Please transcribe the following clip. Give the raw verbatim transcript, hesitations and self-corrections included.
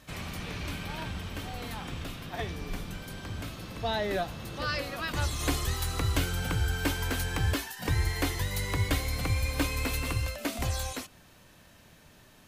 ไฟอะไฟใช่ไหมครับ